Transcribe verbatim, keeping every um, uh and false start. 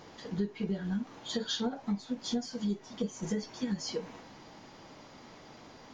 Depuis Berlin, chercha un soutien soviétique à ses aspirations.